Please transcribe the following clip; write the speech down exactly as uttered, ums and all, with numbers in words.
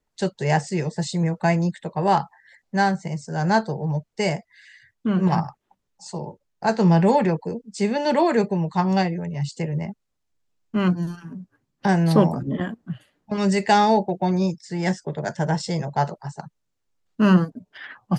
ちょっと安いお刺身を買いに行くとかは、ナンセンスだなと思って、うんうん。まあ、そう。あと、まあ、労力。自分の労力も考えるようにはしてるね。うんうん。あの、そうだね。この時間をここに費やすことが正しいのかとかさ。うん。まあ、